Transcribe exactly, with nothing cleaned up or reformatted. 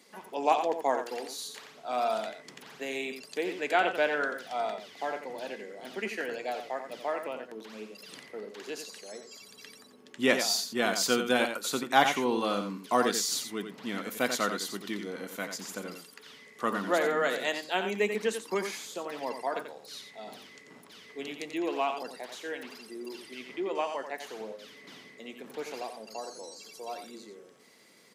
a lot more particles. Uh, they they got a better uh, particle editor. I'm pretty sure they got a part. The particle editor was made in, for the Resistance, right? Yes, yeah. yeah. So, so that so the actual um, artists would, you know, effects artists would do the effects instead of programmers. Right, right, right. And I mean, they could just push so many more particles. Um, when you can do a lot more texture, and you can do when you can do a lot more texture work, and you can push a lot more particles, it's a lot easier.